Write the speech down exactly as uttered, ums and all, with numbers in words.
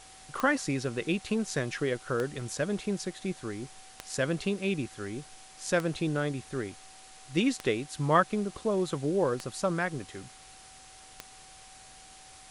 The crises of the eighteenth century occurred in seventeen sixty-three, seventeen eighty-three, seventeen ninety-three, these dates marking the close of wars of some magnitude.